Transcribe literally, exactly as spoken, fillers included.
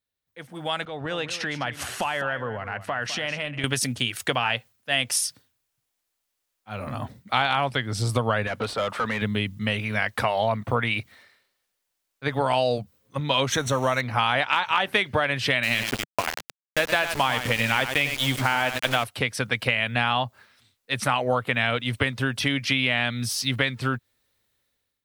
If we want to go really extreme, I'd fire everyone. I'd fire Shanahan, Dubas, and Keefe. Goodbye. Thanks. I don't know. I, I don't think this is the right episode for me to be making that call. I'm pretty... I think we're all... Emotions are running high. I, I think Brendan Shanahan should be fired. That, that's my opinion. I think you've had enough kicks at the can now. It's not working out. You've been through two G Ms. You've been through